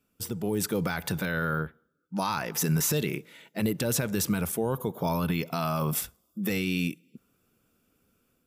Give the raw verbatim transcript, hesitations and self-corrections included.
the boys go back to their lives in the city. And it does have this metaphorical quality of they